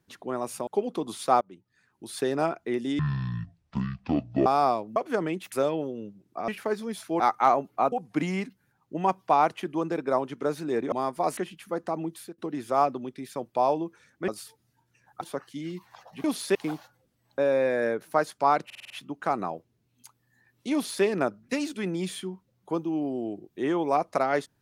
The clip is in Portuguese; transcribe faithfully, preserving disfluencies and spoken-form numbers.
com relação... Como todos sabem, o Senna, ele... Ah, obviamente, a gente faz um esforço a, a, a cobrir uma parte do underground brasileiro. É uma vazia que a gente vai estar muito setorizado, muito em São Paulo, mas isso aqui, eu sei quem é, faz parte do canal. E o Senna, desde o início, quando eu lá atrás